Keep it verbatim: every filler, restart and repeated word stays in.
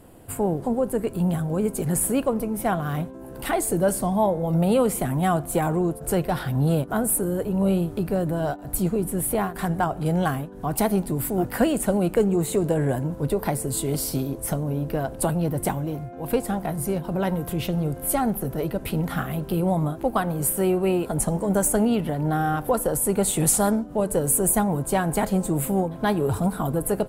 通过这个营养，我也减了十一公斤下来。开始的时候我没有想要加入这个行业，当时因为一个的机会之下，看到原来哦家庭主妇可以成为更优秀的人，我就开始学习成为一个专业的教练。我非常感谢 Herbalife Nutrition 有这样子的一个平台给我们，不管你是一位很成功的生意人啊，或者是一个学生，或者是像我这样家庭主妇，那有很好的这个